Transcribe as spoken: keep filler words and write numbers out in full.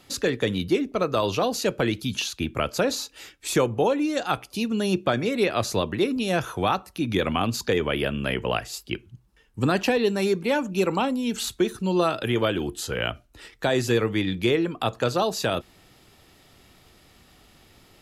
Несколько недель продолжался политический процесс, все более активный по мере ослабления хватки германской военной власти. В начале ноября в Германии вспыхнула революция. Кайзер Вильгельм отказался от